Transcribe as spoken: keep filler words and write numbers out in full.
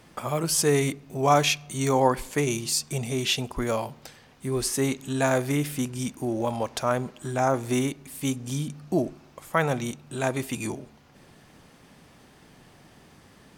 How to say wash your face in Haitian Creole? You will say laver figi ou. One more time, laver figi ou. Finally, laver figi ou.